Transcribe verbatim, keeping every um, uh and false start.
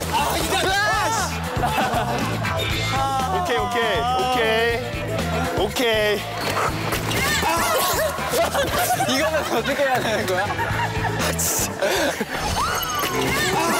아, 아, 오케이, 오케이, 오케이, 오케이. 이거는 어떻게 해야 되는 거야? 아, 진짜.